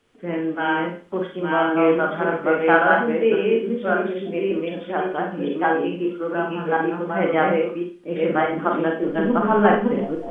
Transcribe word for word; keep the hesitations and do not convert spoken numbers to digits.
বা পশ্চিমবঙ্গে বা ভারতবর্ষে সারা দেশে কোথায় যাবে এসে ভাবনা ভালো লাগছে।